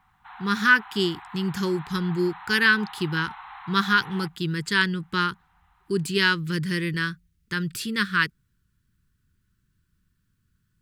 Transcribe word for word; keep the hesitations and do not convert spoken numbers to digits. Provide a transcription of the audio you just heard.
ꯃꯍꯥꯛꯀꯤ ꯅꯤꯡꯊꯧꯐꯝꯕꯨ ꯀꯔꯥꯝꯈꯤꯕ ꯃꯍꯥꯛꯃꯛꯀꯤ ꯃꯆꯥꯅꯨꯄꯥ ꯎꯗꯌꯚꯗ꯭ꯔꯅ ꯇꯝꯊꯤꯅ ꯍꯥꯠ